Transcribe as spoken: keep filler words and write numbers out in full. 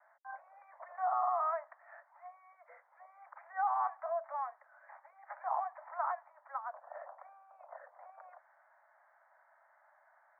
plant, die, die plant, Deutschland, die plant, plant, die plant, die, die